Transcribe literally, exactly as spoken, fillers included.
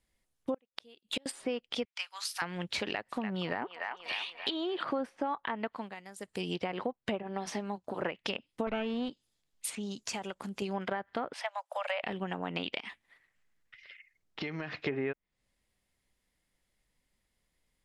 Porque yo sé que te gusta mucho la comida y justo ando con ganas de pedir algo, pero no se me ocurre qué. Por ahí, si charlo contigo un rato, se me ocurre alguna buena idea. ¿Qué me has querido